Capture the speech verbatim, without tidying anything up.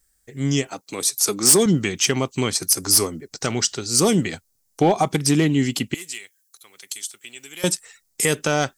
не относится к зомби, чем относится к зомби. Потому что зомби, по определению Википедии, кто мы такие, чтобы ей не доверять, это